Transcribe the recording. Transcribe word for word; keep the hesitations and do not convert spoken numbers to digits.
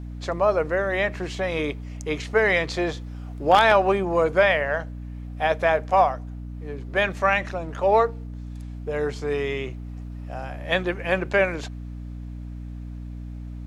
some other very interesting experiences while we were there at that park. There's Ben Franklin Court. There's the uh, Independence